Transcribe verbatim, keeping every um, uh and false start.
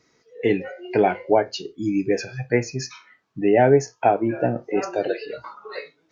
El tlacuache y diversas especies de aves habitan esta región.